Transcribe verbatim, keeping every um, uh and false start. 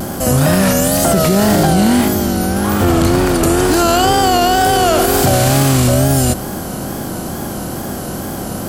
Wah, segarnya.